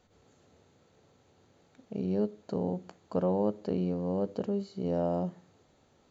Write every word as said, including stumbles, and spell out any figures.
ютуб крот и его друзья